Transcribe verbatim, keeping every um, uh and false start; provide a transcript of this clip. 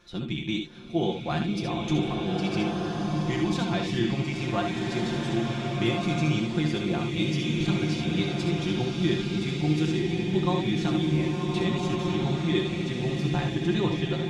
成比例或缓缴住房公积金。比如上海市公积金管理中心指出，连续经营亏损两年及以上的企业兼职工月平均工资水平不高于上一年全市职工月平均工资百分之六十的，